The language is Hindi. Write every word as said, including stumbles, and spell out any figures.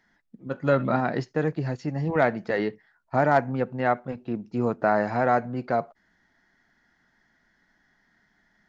मतलब आ, इस तरह की हंसी नहीं उड़ानी चाहिए। हर आदमी अपने आप में कीमती होता है, हर आदमी का